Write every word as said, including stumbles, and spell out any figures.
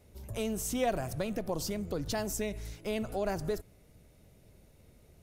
En sierras, veinte por ciento el chance en horas vespertinas.